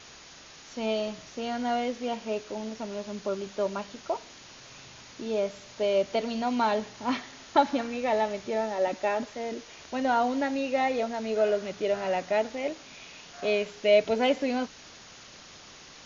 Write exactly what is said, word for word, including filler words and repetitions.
Sí, sí, una vez viajé con unos amigos a un pueblito mágico y este terminó mal. A mi amiga la metieron a la cárcel. Bueno, a una amiga y a un amigo los metieron a la cárcel. Este, pues ahí estuvimos